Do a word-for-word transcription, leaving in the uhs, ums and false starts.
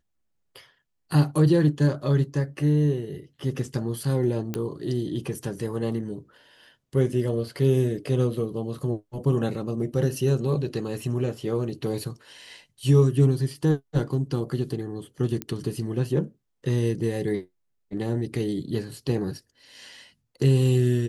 Ah, oye, ahorita, ahorita que, que, que estamos hablando y, y que estás de buen ánimo, pues digamos que, que los dos vamos como por unas ramas muy parecidas, ¿no? De tema de simulación y todo eso. Yo, yo no sé si te había contado que yo tenía unos proyectos de simulación, eh, de aerodinámica y, y esos temas.